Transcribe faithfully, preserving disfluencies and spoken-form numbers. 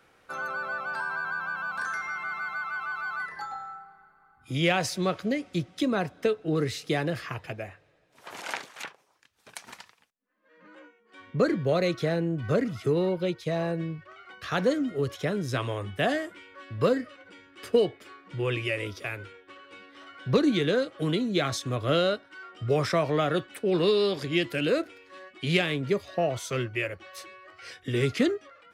Yasmiqni ikki marta urishgani haqida. Bir bor ekan, bir yo'q ekan, qadim o'tgan zamonda bir pop bo'lgan ekan. Bir yili uning yasmig'i boshoqlari to'liq yetilib, yangi hosil beribdi. Lekin